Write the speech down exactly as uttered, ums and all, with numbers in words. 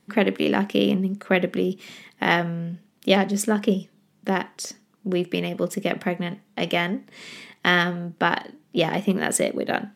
incredibly lucky and incredibly, um, yeah, just lucky that we've been able to get pregnant again. Um, but yeah, I think that's it. We're done.